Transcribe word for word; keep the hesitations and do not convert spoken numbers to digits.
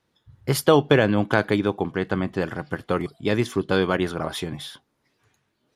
Esta ópera nunca ha caído completamente del repertorio y ha disfrutado de varias grabaciones.